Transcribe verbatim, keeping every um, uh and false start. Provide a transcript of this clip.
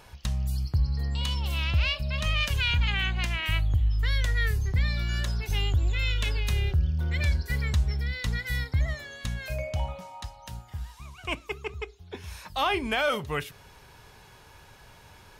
I know, Bush.